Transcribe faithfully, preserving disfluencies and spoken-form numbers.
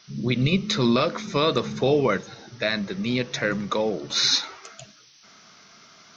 We need to look further forward than the near-term goals.